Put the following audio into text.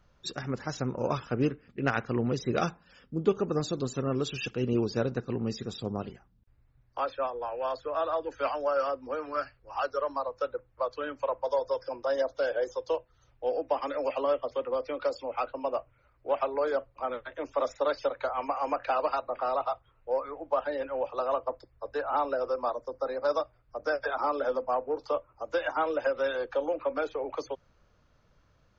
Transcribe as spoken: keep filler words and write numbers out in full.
Axmed Xasan oo ah khabiir dhinaca kalluumaysiga ah muddo ka badan soddon sano la soo shaqeynayay wasaaradda kalluumaysiga Soomaaliya. ما شاء الله وسؤال هذا في عن وهذا مهم وحاجة مرة تدباتوين فربضوا ضد كم ضيّر تاي هيسته وأبحنا إن وحلاي قصور دباتوين كاسمه حاكم ماذا وحلاي أنا إنفراستراكشر كأما أما كعبها نقالها وأبحنا إن وحلاي قبض هذا أهان لهذا مرة الطريق هذا هذا أهان لهذا بابورته هذا أهان لهذا كلون كماش وكسر